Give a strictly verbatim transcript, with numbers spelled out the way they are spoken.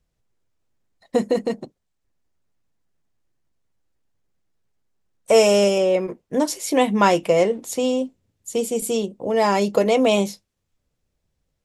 Eh, no sé si no es Michael, sí, sí, sí, sí, una I con M es.